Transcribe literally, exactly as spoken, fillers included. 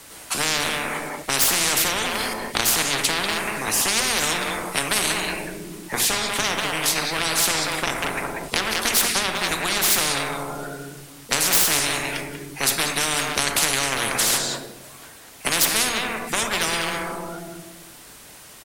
Uh, my C F O, my city attorney, my C E O, and me have sold properties that were not sold properly. Every piece of property that we have sold as a city has been done by K R S. And it's been voted on